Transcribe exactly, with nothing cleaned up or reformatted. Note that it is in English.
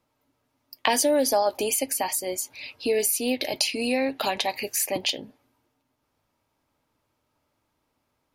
As a result of these successes, he received a two-year contract extension.